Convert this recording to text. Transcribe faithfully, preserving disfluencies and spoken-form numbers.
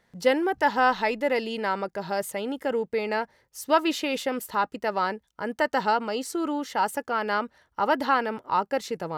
जन्मतः हैदर् अली नामकः सैनिकरूपेण स्वविशेषं स्थापितवान्, अन्ततः मैसूरु शासकानाम् अवधानम् आकर्षितवान्।